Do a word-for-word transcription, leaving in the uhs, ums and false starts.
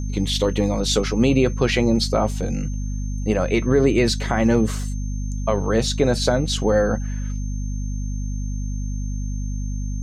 You can start doing all the social media pushing and stuff. And, you know, it really is kind of a risk in a sense where